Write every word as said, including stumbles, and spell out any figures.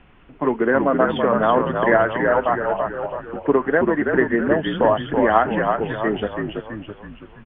Programa Nacional de Triagem Neonatal. O programa ele prevê não só a triagem, ou seja,